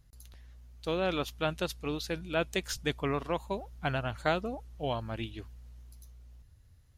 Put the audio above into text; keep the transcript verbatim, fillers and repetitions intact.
Todas las plantas producen látex de color rojo, anaranjado o amarillo.